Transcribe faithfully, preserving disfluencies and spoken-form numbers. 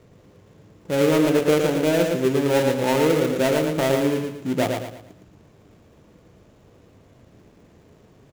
Paragon Medical Centre, Civilian War Memorial, dan Jalan Pari Tidak.